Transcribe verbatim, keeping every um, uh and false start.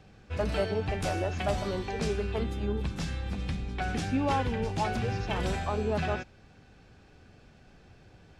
that you can tell us by commenting. We will help you. If you are new on this channel or you have